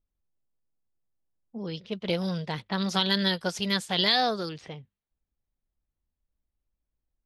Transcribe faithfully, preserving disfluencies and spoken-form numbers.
Uy, qué pregunta. ¿Estamos hablando de cocina salada o dulce?